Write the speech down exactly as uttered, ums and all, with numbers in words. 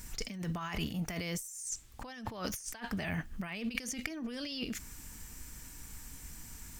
in the body that is quote unquote stuck there, right? Because you can really